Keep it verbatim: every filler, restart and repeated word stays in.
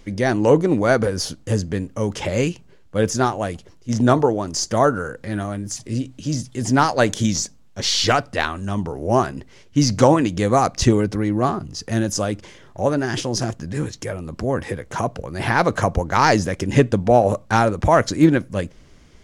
again, Logan Webb has, has been okay, but it's not like he's number one starter, you know, and it's he, he's it's not like he's a shutdown number one. He's going to give up two or three runs, and it's like all the Nationals have to do is get on the board, hit a couple, and they have a couple guys that can hit the ball out of the park. So even if like